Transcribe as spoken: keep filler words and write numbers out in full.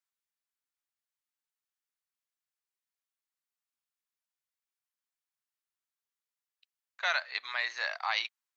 Cara, mas é, aí